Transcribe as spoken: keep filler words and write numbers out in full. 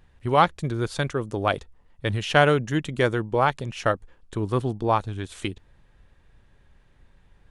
He walked into the center of the light, and his shadow drew together black and sharp to a little blot at his feet.